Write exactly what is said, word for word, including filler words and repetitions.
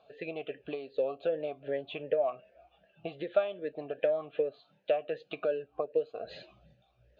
designated place, also named ancient town, is defined within the town for statistical purposes.